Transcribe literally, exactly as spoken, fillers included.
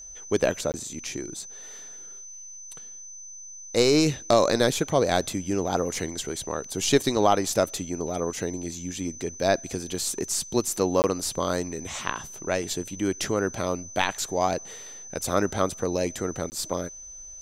with the exercises you choose. A, oh, and I should probably add to unilateral training is really smart. So shifting a lot of your stuff to unilateral training is usually a good bet because it just, it splits the load on the spine in half, right? So if you do a two hundred pound back squat, that's one hundred pounds per leg, two hundred pounds of spine.